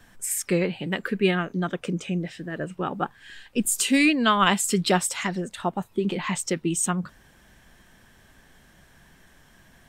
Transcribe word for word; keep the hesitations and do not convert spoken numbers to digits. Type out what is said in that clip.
skirt hem. That could be another contender for that as well. But it's too nice to just have as a top. I think it has to be some